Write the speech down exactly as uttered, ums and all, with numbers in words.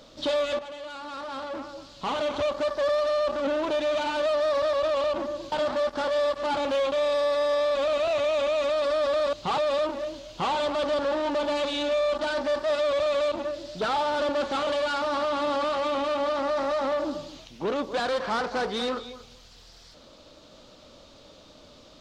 हर सुख तो दूर रियायो हर दुख पर नेड़े हर मजनू मनई जग ते यार मसालिया। गुरु प्यारे खालसा जी